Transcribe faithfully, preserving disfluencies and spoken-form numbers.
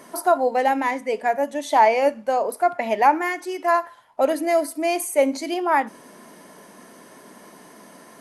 उसका वो वाला मैच देखा था जो शायद उसका पहला मैच ही था और उसने उसमें सेंचुरी मार